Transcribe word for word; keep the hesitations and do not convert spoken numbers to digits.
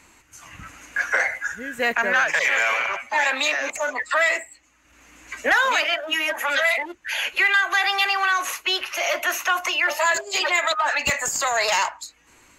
Who's that? I'm not sure. You gotta mute me from the truth. No, I didn't mute you from the truth. You're not letting anyone else speak to the stuff that you're saying. She never let me get the story out.